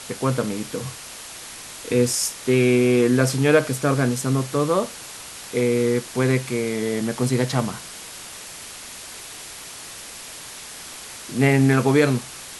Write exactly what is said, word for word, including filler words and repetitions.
Te cuento, amiguito. Este, la señora que está organizando todo, eh, puede que me consiga chamba en el gobierno.